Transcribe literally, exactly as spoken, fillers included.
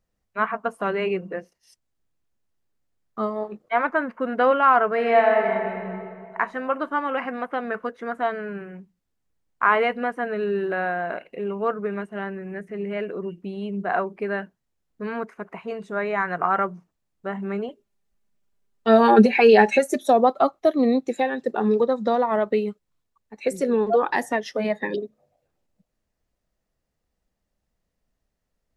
انا حابه السعوديه جدا. اه. يعني مثلا تكون دوله عربيه يعني، عشان برضو فاهمه الواحد مثلا ما ياخدش مثلا عادات مثلا ال- الغرب، مثلا الناس اللي هي الاوروبيين بقى وكده، هم متفتحين شويه عن العرب، فاهماني؟ اه دي حقيقة، هتحسي بصعوبات اكتر من ان انت فعلا تبقى موجودة في دولة عربية. هتحسي الموضوع اسهل شوية فعلا.